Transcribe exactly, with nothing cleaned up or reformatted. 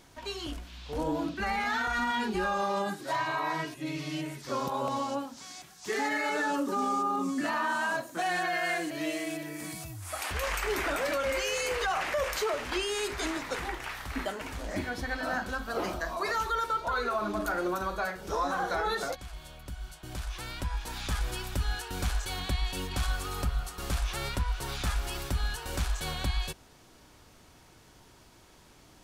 Cumpleaños Francisco, que lo cumplas feliz. Cachorrito, cachorrito. Venga, sácale la, la perlita. Cuidado con la papá. Ay, lo van a matar, lo van a matar, lo van a matar.